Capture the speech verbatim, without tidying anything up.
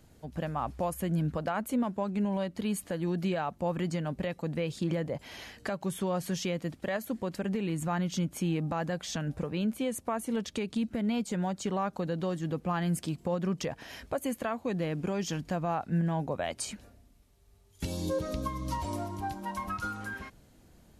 Prema poslednjim podacima poginulo je trista ljudi, a povređeno preko dve hiljade. Kako su Associated Pressu potvrdili zvaničnici Badakhshan provincije, spasilačke ekipe neće moći lako da dođu do planinskih područja, pa se strahuje da je broj žrtava mnogo veći.